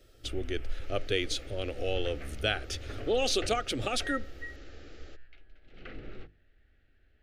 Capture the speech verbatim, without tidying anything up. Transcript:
So we'll get updates on all of that. We'll also talk some Husker